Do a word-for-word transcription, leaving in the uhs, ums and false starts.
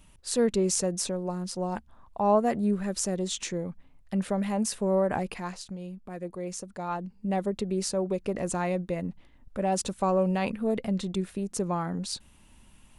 Certes, said Sir Launcelot, all that you have said is true, and from henceforward I cast me, by the grace of God, never to be so wicked as I have been, but as to follow knighthood and to do feats of arms.